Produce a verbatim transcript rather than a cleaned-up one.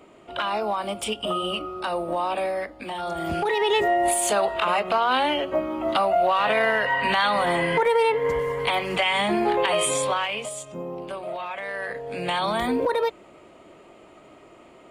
I wanted to eat a watermelon. Watermelon. So I bought a watermelon. Watermelon. And then I sliced the watermelon. Watermelon.